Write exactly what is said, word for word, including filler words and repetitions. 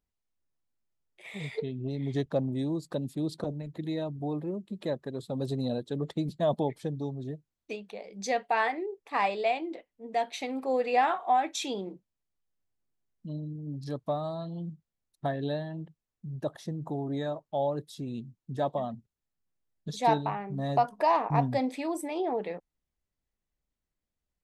Okay, ये मुझे confuse confuse करने के लिए आप बोल रहे हो कि क्या कर रहे हो, समझ नहीं आ रहा। चलो ठीक है, आप ऑप्शन दो मुझे। ठीक है, जापान, थाईलैंड, दक्षिण कोरिया और चीन। हम्म, जापान, थाईलैंड, दक्षिण कोरिया और चीन। जापान। स्टिल जापान मैं। पक्का? आप हम्म। कंफ्यूज नहीं हो रहे हो?